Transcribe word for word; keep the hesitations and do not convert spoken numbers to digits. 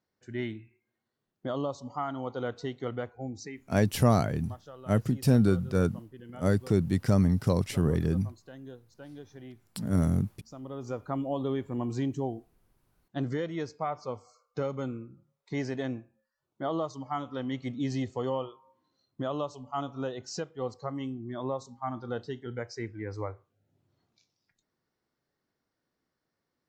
today. May Allah subhanahu wa ta'ala take you all back home safe. I tried. I pretended that I could become enculturated. Uh, Some brothers have come all the way from Amzinto and various parts of Durban, K Z N. May Allah subhanahu wa ta'ala make it easy for you all. May Allah subhanahu wa ta'ala accept yours coming. May Allah subhanahu wa ta'ala take you all back safely as well.